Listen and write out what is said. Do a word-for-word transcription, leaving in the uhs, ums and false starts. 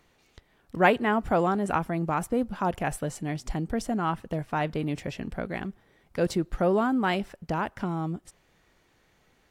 Right now, Prolon is offering Boss Babe podcast listeners ten percent off their five-day nutrition program. Go to prolonlife dot com.